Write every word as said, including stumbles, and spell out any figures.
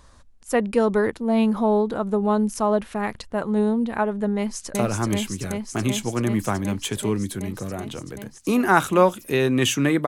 said Gilbert, laying hold of the one solid fact that loomed out of the mist. آره همش میگم. من هیچ موقع نمیفهمیدم چطور میتونه این کارو انجام بده. این اخلاق نشونه